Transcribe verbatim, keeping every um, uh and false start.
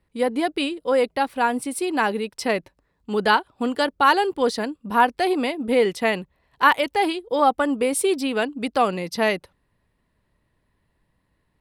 यद्यपि ओ एकटा फ्रांसीसी नागरिक छथि मुदा हुनकर पालन पोषण भारतहि मे भेल छनि आ एतहि ओ अपन बेसी जीवन बितौने छथि।